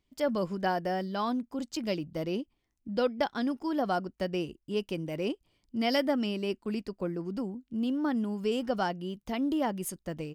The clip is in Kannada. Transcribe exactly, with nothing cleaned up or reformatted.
ಚಾಚಬಹುದಾದ ಲಾನ್ ಕುರ್ಚಿಗಳಿದ್ದರೆ ದೊಡ್ಡ ಅನುಕೂಲವಾಗುತ್ತದೆ ಏಕೆಂದರೆ ನೆಲದ ಮೇಲೆ ಕುಳಿತುಕೊಳ್ಳುವುದು ನಿಮ್ಮನ್ನು ವೇಗವಾಗಿ ಥಂಡಿಯಾಗಿಸುತ್ತದೆ.